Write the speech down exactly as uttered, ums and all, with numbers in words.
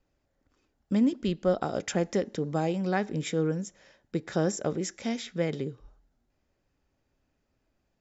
many people are attracted to buying life insurance because of its cash value.